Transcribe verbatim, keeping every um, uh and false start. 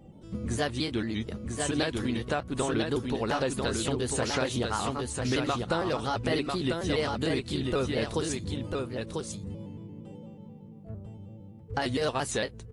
Xavier Delugue, ce n'est qu'une étape dans le dos pour l'arrestation de Sacha Girard, mais Martin leur rappelle qu'il est tiers d'eux et qu'ils peuvent être aussi. Ailleurs à sept,